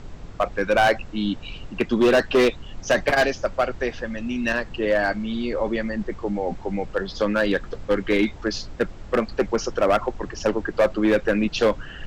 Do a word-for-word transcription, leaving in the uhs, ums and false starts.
parte drag y, y que tuviera que sacar esta parte femenina que a mí obviamente como, como persona y actor gay pues de pronto te cuesta trabajo porque es algo que toda tu vida te han dicho